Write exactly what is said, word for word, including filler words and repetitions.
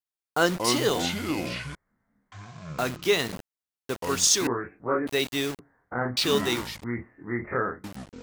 until, until. Again, the pursuers, what do they do? Until they re return.